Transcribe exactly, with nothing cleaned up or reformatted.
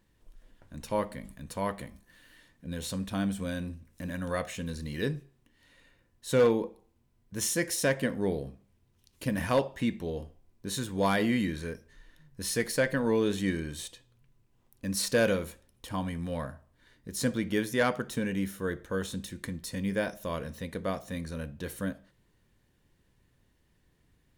and talking and talking. And there's some times when an interruption is needed. So the six second rule can help people. This is why you use it. The six second rule is used instead of tell me more. It simply gives the opportunity for a person to continue that thought and think about things on a different